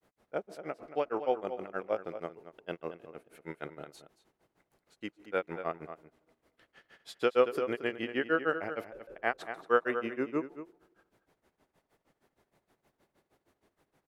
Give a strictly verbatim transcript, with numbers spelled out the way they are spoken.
That's going to play a role in our lesson in a few minutes. Keep that in mind. So, so you have asked, where are you?